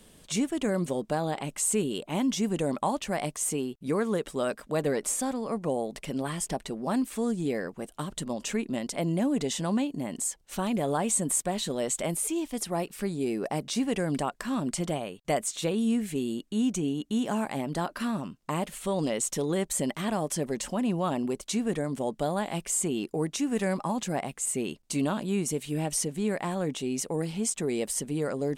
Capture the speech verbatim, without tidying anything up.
Juvederm Volbella X C and Juvederm Ultra X C, your lip look, whether it's subtle or bold, can last up to one full year with optimal treatment and no additional maintenance. Find a licensed specialist and see if it's right for you at Juvederm dot com today. That's J U V E D E R M dot com. Add fullness to lips in adults over twenty-one with Juvederm Volbella X C or Juvederm Ultra X C. Do not use if you have severe allergies or a history of severe allergic